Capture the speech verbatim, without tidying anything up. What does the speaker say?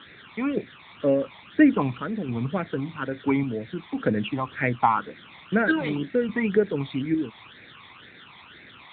因为呃这种传统文化生它的规模是不可能去到太大的，那你对这个东西又有